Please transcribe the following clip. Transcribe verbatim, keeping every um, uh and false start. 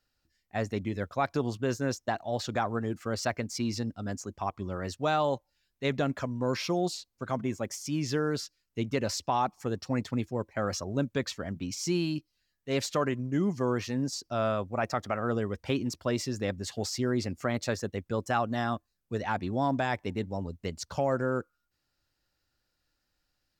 as they do their collectibles business. That also got renewed for a second season, immensely popular as well. They've done commercials for companies like Caesars. They did a spot for the twenty twenty-four Paris Olympics for N B C. They have started new versions of what I talked about earlier with Peyton's Places. They have this whole series and franchise that they've built out now with Abby Wambach. They did one with Vince Carter.